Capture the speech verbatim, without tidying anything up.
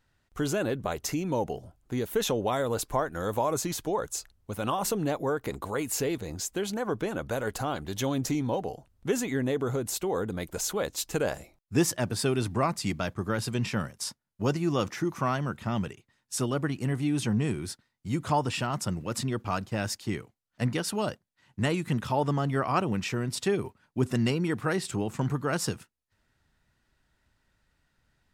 Presented by T-Mobile, the official wireless partner of Odyssey Sports. With an awesome network and great savings, there's never been a better time to join T-Mobile. Visit your neighborhood store to make the switch today. This episode is brought to you by Progressive Insurance. Whether you love true crime or comedy, celebrity interviews or news, you call the shots on what's in your podcast queue. And guess what? Now you can call them on your auto insurance too with the Name Your Price tool from Progressive.